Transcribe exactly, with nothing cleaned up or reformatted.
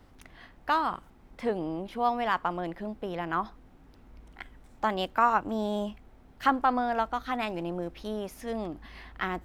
ก็ถึงช่วงเวลาประเมินครึ่งปีแล้วเนาะตอนนี้ก็มีคำประเมินแล้วก็คะแนนอยู่ในมือพี่ซึ่ง